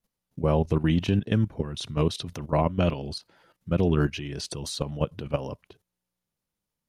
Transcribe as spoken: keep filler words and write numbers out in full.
While the region imports most of the raw metals, metallurgy is still somewhat developed.